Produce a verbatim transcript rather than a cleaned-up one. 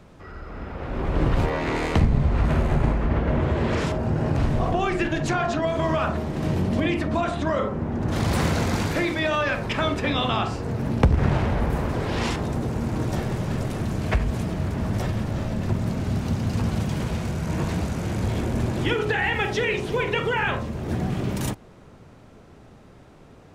Our boys in the church are overrun. We need to push through. P V I are counting on us. Use the M G, sweep the ground!